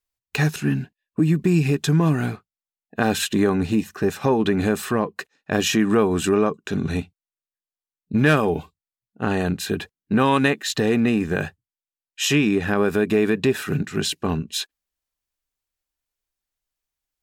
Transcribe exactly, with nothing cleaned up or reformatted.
"Catherine, will you be here tomorrow?" asked young Heathcliff, holding her frock as she rose reluctantly. "No," I answered, "nor next day neither." She, however, gave a different response.